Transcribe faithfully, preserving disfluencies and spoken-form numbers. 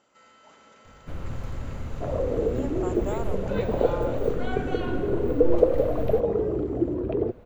мне подарок любовь